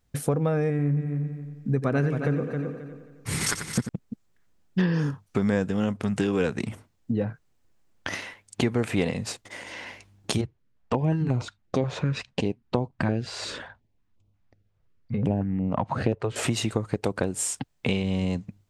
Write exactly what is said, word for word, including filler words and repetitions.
forma de, de parar el calor. Pues mira, tengo una pregunta yo para ti. Ya. ¿Qué prefieres? ¿Que todas las cosas que tocas, en Sí. plan objetos físicos que tocas, eh,